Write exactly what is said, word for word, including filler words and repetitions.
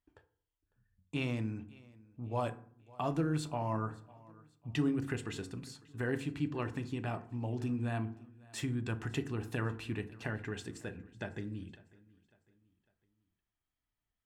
in what others are doing with CRISPR systems. Very few people are thinking about molding them to the particular therapeutic characteristics that, that they need.